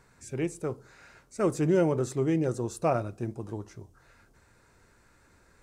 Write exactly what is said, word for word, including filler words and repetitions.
sredstev, saj ocenjujemo, da Slovenija zaostaja na tem področju.